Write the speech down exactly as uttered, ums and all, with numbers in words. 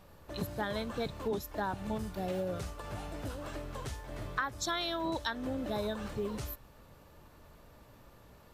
is talented co-star Moon Gael. Achayewu and Moon Gael date.